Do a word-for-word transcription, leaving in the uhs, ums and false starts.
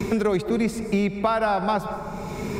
Isturiz, y para más